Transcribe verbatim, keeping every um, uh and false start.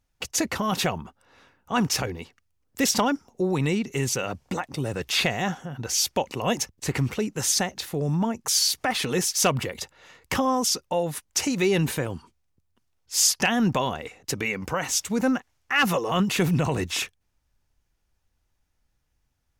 to Car Chum. I'm Tony. This time, all we need is a black leather chair and a spotlight to complete the set for Mike's specialist subject, cars of T V and film. Stand by to be impressed with an avalanche of knowledge.